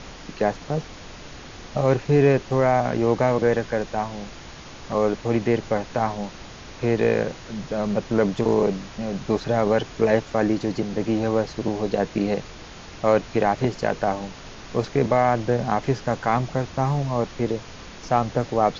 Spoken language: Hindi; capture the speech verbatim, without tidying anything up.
के आसपास। और फिर थोड़ा योगा वगैरह करता हूँ और थोड़ी देर पढ़ता हूँ। फिर अ, मतलब जो अ, दूसरा वर्क लाइफ वाली जो ज़िंदगी है वह शुरू हो जाती है। और फिर ऑफिस जाता हूँ। उसके बाद ऑफिस का काम करता हूँ और फिर शाम तक वापस